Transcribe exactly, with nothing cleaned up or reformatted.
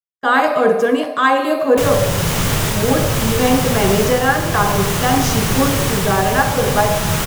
कांय अडचणी आयल्यो खऱ्यो, पूण इव्हेंट मॅनेजरान तातूंतल्यान शिकून सुदारणा करपाची